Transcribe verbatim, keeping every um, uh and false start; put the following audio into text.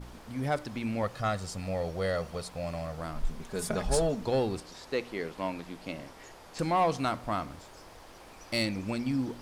you have to be more conscious and more aware of what's going on around you, because Facts. The whole goal is to stick here as long as you can. Tomorrow's not promised. And when you